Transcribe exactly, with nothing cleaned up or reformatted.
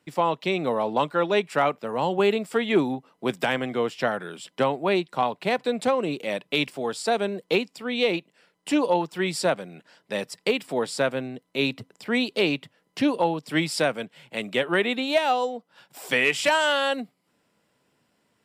fall king or a lunker lake trout, they're all waiting for you with Diamond Ghost Charters. Don't wait. Call Captain Tony at eight four seven, eight three eight, two zero three seven. That's eight four seven, eight three eight, two zero three seven. And get ready to yell, fish on!